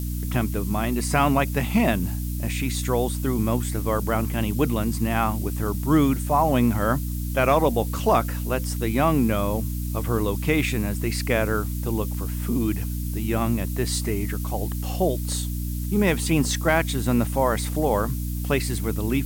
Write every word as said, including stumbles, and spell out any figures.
attempt of mine to sound like the hen as she strolls through most of our Brown County woodlands now with her brood following her. That audible cluck lets the young know of her location as they scatter to look for food. The young at this stage are called poults. You may have seen scratches on the forest floor, places where the leaf